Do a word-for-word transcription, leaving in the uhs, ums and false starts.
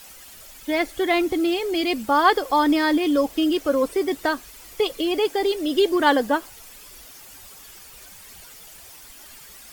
Restaurant ने मेरे बाद औने आह्‌ले लोकें गी परोसी दित्ता ते एह्दे करी मिगी बुरा लग्गा।